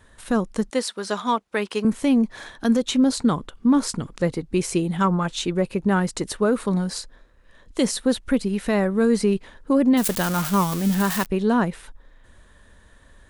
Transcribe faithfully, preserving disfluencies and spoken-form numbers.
felt that this was a heartbreaking thing, and that she must not, must not let it be seen how much she recognized its woefulness. This was pretty fair Rosie, who had never done a harm in her happy life.